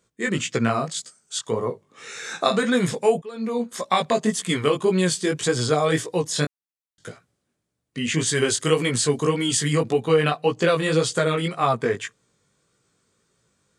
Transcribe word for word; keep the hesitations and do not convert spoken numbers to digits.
Je mi čtrnáct, skoro, a bydlím v Oaklandu, v apatickém velkoměstě přes záliv od Senska. Píšu si ve skromném soukromí svýho pokoje na otravně zastaralým átéčku.